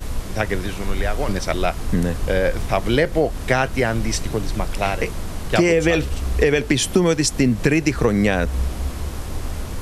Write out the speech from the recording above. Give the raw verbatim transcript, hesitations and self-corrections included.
θα κερδίζουν όλοι οι αγώνες, αλλά ναι. ε, θα βλέπω κάτι αντίστοιχο της McLaren. Και, και ευελ, ευελπιστούμε ότι στην τρίτη χρονιά